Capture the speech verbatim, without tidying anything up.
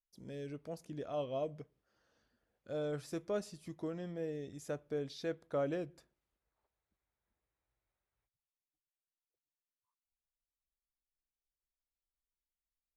mais je pense qu'il est arabe. Euh, je sais pas si tu connais, mais il s'appelle Cheb Khaled.